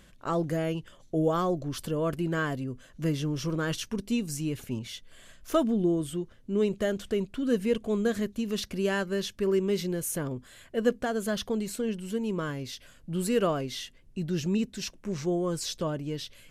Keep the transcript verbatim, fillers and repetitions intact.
Alguém ou algo extraordinário, vejam os jornais desportivos e afins. Fabuloso, no entanto, tem tudo a ver com narrativas criadas pela imaginação, adaptadas às condições dos animais, dos heróis e dos mitos que povoam as histórias